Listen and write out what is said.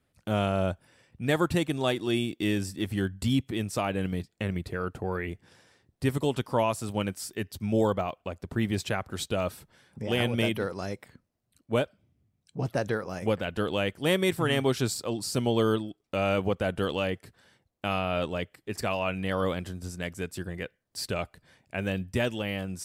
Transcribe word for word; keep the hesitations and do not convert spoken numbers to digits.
Uh, never taken lightly is if you're deep inside enemy enemy territory. Difficult to cross is when it's it's more about like the previous chapter stuff. Yeah, Land what made that dirt like. What? What that dirt like? What that dirt like? Land made for mm-hmm. an ambush is similar. Uh, what that dirt like? Uh, like it's got a lot of narrow entrances and exits. You're gonna get stuck. And then Deadlands